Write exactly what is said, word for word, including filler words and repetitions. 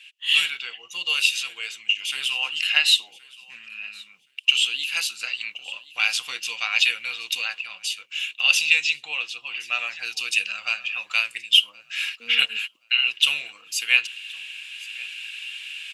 对对对，我做的其实我也这么觉得，所以说一开始我嗯。就是一开始在英国，我还是会做饭，而且那时候做的还挺好吃。然后新鲜劲过了之后，就慢慢开始做简单饭，就像我刚刚跟你说的，就是就是中午随便。